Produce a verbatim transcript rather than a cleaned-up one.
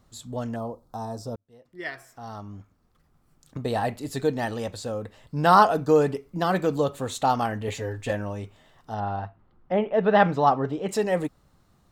OneNote as a bit. Yes. Um, but yeah, it's a good Natalie episode. Not a good, not a good look for Stottmeyer and Disher generally. Uh, and but that happens a lot. Where the it's in every